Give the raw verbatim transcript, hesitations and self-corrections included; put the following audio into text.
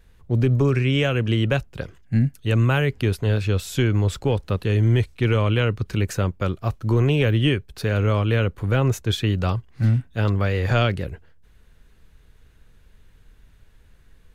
Och det börjar bli bättre. Mm. Jag märker just när jag kör sumoskott att jag är mycket rörligare på till exempel att gå ner djupt, så jag är rörligare på vänster sida mm. än vad jag är höger.